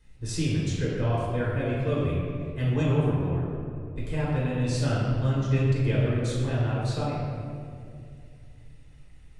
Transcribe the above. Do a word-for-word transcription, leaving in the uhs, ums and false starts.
The seamen stripped off their heavy clothing and went overboard. The captain and his son plunged in together and swam out of sight.